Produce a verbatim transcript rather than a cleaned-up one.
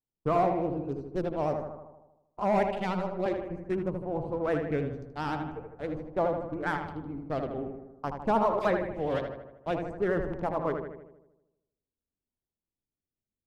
Star Wars in the cinemas. Oh, I cannot wait to see The Force Awakens, and it's going to be absolutely incredible. I cannot wait for it. I seriously cannot wait.